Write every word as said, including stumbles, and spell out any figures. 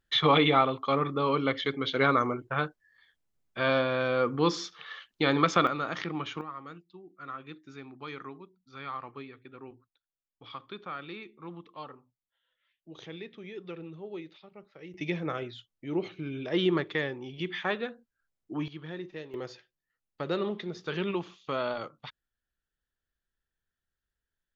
شوية على القرار ده وأقول لك شوية مشاريع أنا عملتها. أه بص، يعني مثلا أنا آخر مشروع عملته، أنا جبت زي موبايل روبوت، زي عربية كده روبوت، وحطيت عليه روبوت أرم، وخليته يقدر إن هو يتحرك في أي اتجاه أنا عايزه، يروح لأي مكان يجيب حاجة ويجيبها لي تاني مثلا. فده أنا ممكن أستغله في